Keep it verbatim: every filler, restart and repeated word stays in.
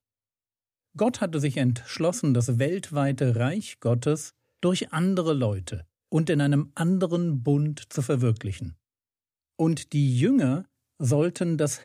Gott hatte sich entschlossen, das weltweite Reich Gottes durch andere Leute und in einem anderen Bund zu verwirklichen. Und die Jünger sollten das